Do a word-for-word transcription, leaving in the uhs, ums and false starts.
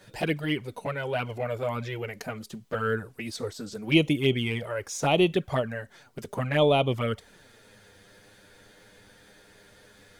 pedigree of the Cornell Lab of Ornithology when it comes to bird resources. And we at the A B A are excited to partner with the Cornell Lab of Ort